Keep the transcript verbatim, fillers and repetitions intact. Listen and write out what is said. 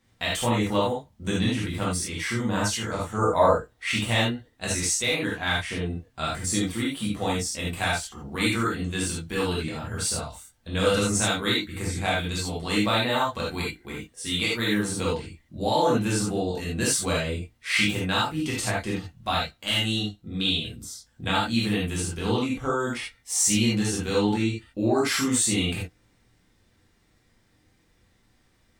At twentieth level, the ninja becomes a true master of her art. She can, as a standard action, uh, consume three key points and cast Greater Invisibility on herself. I know that doesn't sound great because you have Invisible Blade by now, but wait, wait. So you get Greater Invisibility. While invisible in this way, she cannot be detected by any means. Not even Invisibility Purge, See Invisibility, or True Seeing